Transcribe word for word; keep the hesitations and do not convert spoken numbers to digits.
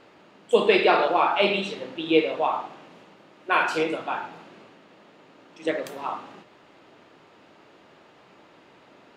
做对调的话 ，A B 写成 B A 的话，那前面怎么办？就加个负号。